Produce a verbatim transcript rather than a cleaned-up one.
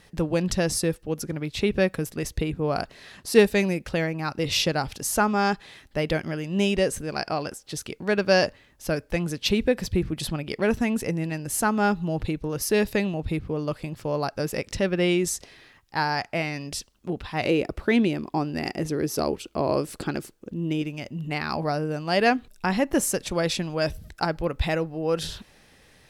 The winter surfboards are going to be cheaper because less people are surfing. They're clearing out their shit after summer. They don't really need it. So they're like, oh, let's just get rid of it. So things are cheaper because people just want to get rid of things. And then in the summer, more people are surfing. More people are looking for like those activities uh, and will pay a premium on that as a result of kind of needing it now rather than later. I had this situation with, I bought a paddleboard